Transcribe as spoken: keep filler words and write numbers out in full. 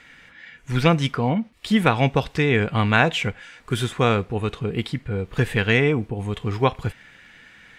vous indiquant qui va remporter un match, que ce soit pour votre équipe préférée ou pour votre joueur préféré.